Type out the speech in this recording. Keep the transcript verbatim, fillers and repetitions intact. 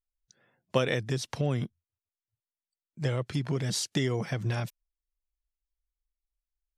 But at this point, there are people that still have not